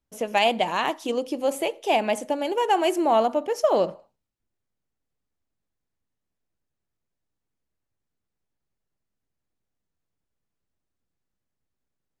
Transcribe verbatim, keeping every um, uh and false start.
Você vai dar aquilo que você quer, mas você também não vai dar uma esmola pra pessoa.